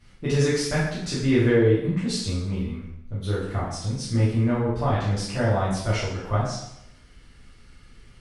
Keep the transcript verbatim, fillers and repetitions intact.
"It is expected to be a very interesting meeting," observed Constance, making no reply to Miss Caroline's special request.